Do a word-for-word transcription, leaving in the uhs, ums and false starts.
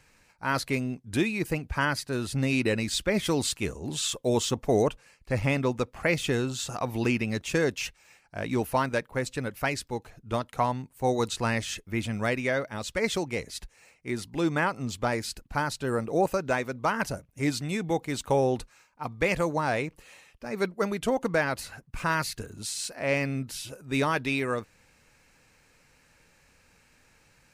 asking, do you think pastors need any special skills or support to handle the pressures of leading a church? Uh, you'll find that question at facebook.com forward slash Vision Radio. Our special guest is Blue Mountains-based pastor and author David Barter. His new book is called A Better Way. David, when we talk about pastors and the idea of